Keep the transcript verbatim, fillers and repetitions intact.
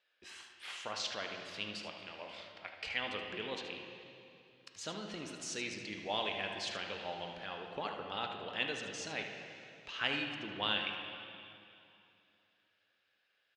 frustrating things like, you know, accountability. Some of the things that Caesar did while he had this stranglehold on power were quite remarkable, and as I say, paved the way